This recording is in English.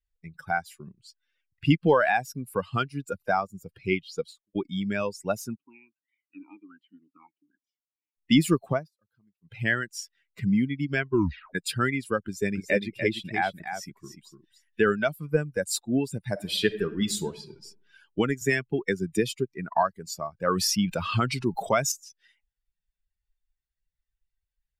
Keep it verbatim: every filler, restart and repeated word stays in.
in classrooms. People are asking for hundreds of thousands of pages of school emails, lesson plans, and other internal documents. These requests are coming from parents, community members, and attorneys representing education, education advocacy, advocacy groups. groups. There are enough of them that schools have had to shift their resources. One example is a district in Arkansas that received one hundred requests